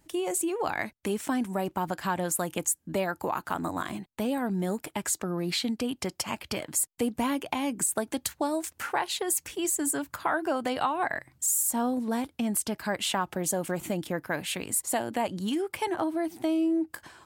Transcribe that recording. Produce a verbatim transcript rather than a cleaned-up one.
lucky as you are. They find ripe avocados like it's their guac on the line. They are milk expiration date detectives. They bag eggs like the twelve precious pieces of cargo they are. So let Instacart shoppers overthink your groceries so that you can overthink